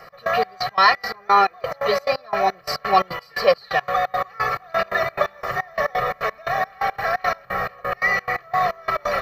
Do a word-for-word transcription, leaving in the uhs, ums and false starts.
to kill these flags, or no, it's busy and I want, want to test you.